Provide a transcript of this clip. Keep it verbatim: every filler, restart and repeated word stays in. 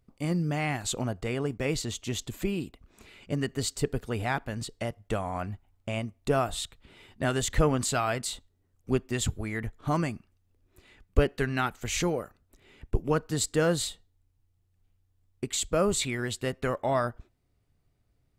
en masse on a daily basis just to feed, and that this typically happens at dawn and dusk. Now, this coincides with this weird humming, but they're not for sure. But what this does expose here is that there are